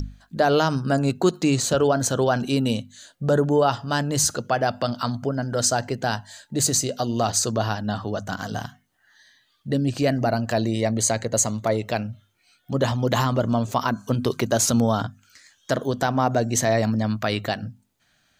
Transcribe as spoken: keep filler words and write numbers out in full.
dalam mengikuti seruan-seruan ini berbuah manis kepada pengampunan dosa kita di sisi Allah Subhanahu wa taala. Demikian barangkali yang bisa kita sampaikan. Mudah-mudahan bermanfaat untuk kita semua, terutama bagi saya yang menyampaikan.